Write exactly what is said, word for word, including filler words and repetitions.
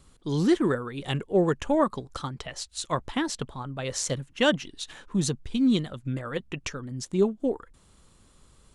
Literary and oratorical contests are passed upon by a set of judges, whose opinion of merit determines the award.